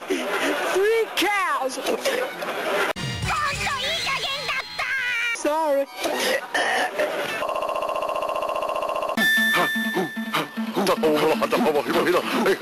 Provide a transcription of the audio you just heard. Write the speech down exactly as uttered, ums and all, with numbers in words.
Three cows. Sorry.